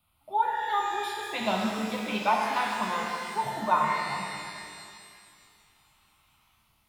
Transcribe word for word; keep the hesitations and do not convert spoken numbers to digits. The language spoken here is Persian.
قول میدم پشت فلانی دیگه غیبت نکنن، تو خوبم کن.